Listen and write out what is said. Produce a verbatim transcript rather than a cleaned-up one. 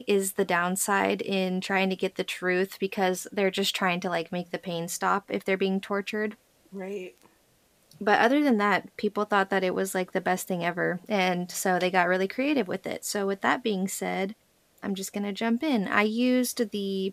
is the downside in trying to get the truth, because they're just trying to like make the pain stop if they're being tortured. Right. But other than that, people thought that it was like the best thing ever. And so they got really creative with it. So with that being said, I'm just going to jump in. I used the